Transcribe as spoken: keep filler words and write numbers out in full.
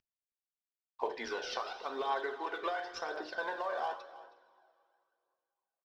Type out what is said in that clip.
Auf dieser Schachtanlage wurde gleichzeitig eine Neuart